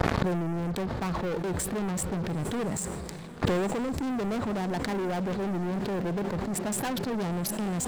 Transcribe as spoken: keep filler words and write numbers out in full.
rendimiento bajo extremas temperaturas, todo con el fin de mejorar la calidad de rendimiento de los deportistas australianos en las